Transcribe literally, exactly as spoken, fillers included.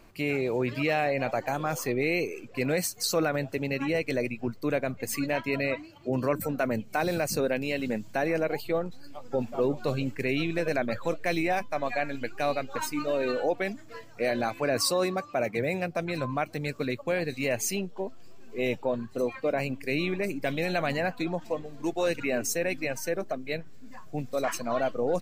que hoy día en Atacama se ve que no es solamente minería y que la agricultura campesina tiene un rol fundamental en la soberanía alimentaria de la región, con productos increíbles de la mejor calidad. Estamos acá en el mercado campesino de Open, eh, afuera del Sodimac, para que vengan también los martes, miércoles y jueves del día cinco, eh, con productoras increíbles. Y también en la mañana estuvimos con un grupo de crianceras y crianceros también junto a la senadora Proboste,